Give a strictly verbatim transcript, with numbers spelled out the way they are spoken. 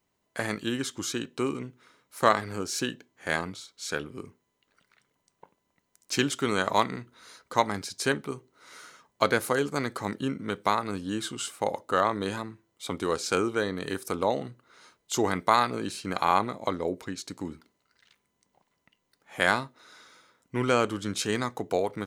at han ikke skulle se døden, før han havde set Herrens salvede. Tilskyndet af ånden kom han til templet, og da forældrene kom ind med barnet Jesus for at gøre med ham, som det var sædvane efter loven, tog han barnet i sine arme og lovpriste Gud. Herre, nu lader du din tjener gå bort med